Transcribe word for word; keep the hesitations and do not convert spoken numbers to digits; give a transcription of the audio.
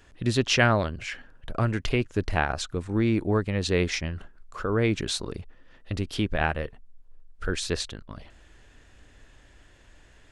It is a challenge to undertake the task of reorganization courageously and to keep at it persistently.